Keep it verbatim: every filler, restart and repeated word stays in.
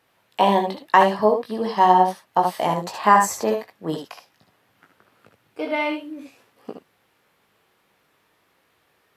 And I hope you have a fantastic week. Good day.